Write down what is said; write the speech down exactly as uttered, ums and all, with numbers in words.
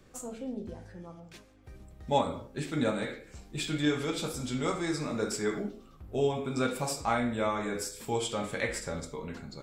Social Media kümmere. Moin, ich bin Janek. Ich studiere Wirtschaftsingenieurwesen an der C R U und bin seit fast einem Jahr jetzt Vorstand für Externes bei Uniconsulting.